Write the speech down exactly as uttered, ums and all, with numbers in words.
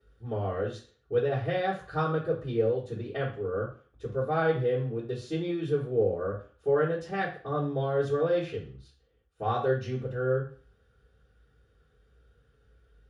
Mars with a half-comic appeal to the Emperor to provide him with the sinews of war for an attack on Mars' relations. Father Jupiter